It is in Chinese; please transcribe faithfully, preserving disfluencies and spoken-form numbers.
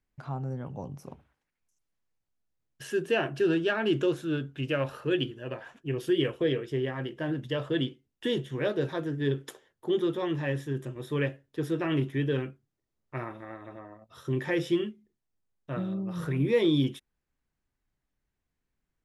康的那种工作。是这样，就是压力都是比较合理的吧，有时也会有一些压力，但是比较合理。最主要的，他这个工作状态是怎么说呢？就是让你觉得啊、很开心，呃，很嗯愿意